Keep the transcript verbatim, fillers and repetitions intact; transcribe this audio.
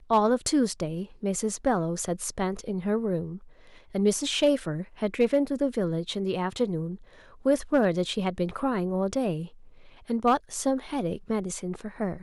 All of Tuesday, Missus Bellows had spent in her room, and Missus Schaefer had driven to the village in the afternoon with word that she had been crying all day, and bought some headache medicine for her.